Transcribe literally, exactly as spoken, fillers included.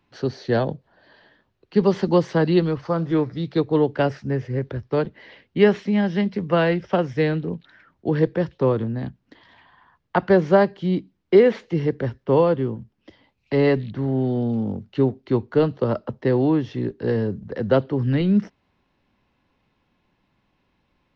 social. O que você gostaria, meu fã, de ouvir que eu colocasse nesse repertório? E assim a gente vai fazendo o repertório, né? Apesar que este repertório é do que eu, que eu canto até hoje, é, é da turnê